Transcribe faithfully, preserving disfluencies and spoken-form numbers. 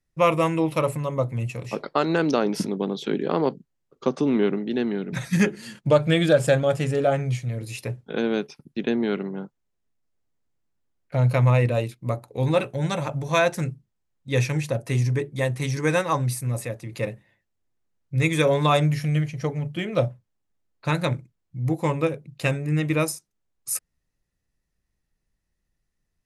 Bardağın dolu tarafından bakmaya çalış. Bak annem de aynısını bana söylüyor ama katılmıyorum, bilemiyorum. Bak ne güzel, Selma teyzeyle aynı düşünüyoruz işte. Evet, bilemiyorum ya. Kankam hayır hayır. Bak onlar onlar ha- bu hayatın yaşamışlar. Tecrübe, yani tecrübeden almışsın nasihati bir kere. Ne güzel, onunla aynı düşündüğüm için çok mutluyum da. Kankam bu konuda kendine biraz